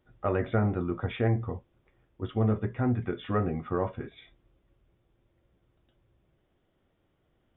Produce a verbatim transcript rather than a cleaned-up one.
Alexander Lukashenko was one of the candidates running for office.